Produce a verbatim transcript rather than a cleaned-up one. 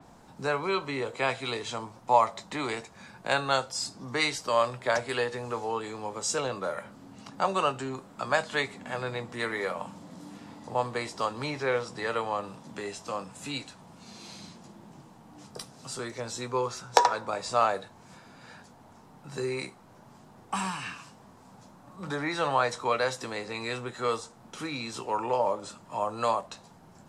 There will be a calculation part to it, and that's based on calculating the volume of a cylinder. I'm going to do a metric and an imperial, one based on meters, the other one based on feet, so you can see both side by side. The the reason why it's called estimating is because trees or logs are not